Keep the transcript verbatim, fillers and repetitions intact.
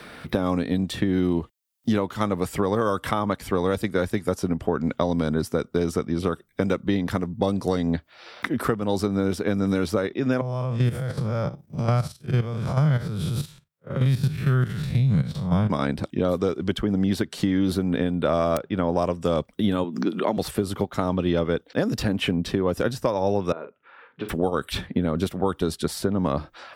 down into, you know, kind of a thriller or a comic thriller. I think that I think that's an important element is that is that these are end up being kind of bungling criminals, and there's and then there's like and then mind, you know, the between the music cues and and uh you know, a lot of the, you know, almost physical comedy of it and the tension too. I, th- I just thought all of that just worked, you know, just worked as just cinema.